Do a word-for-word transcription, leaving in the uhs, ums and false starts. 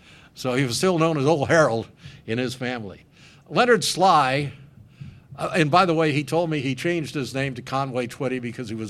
So he was still known as Old Harold in his family. Leonard Sly, uh, and by the way, he told me he changed his name to Conway Twitty because he was